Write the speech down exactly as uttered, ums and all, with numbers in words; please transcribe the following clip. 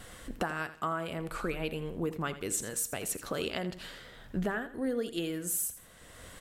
that I am creating with my business, basically. And that really is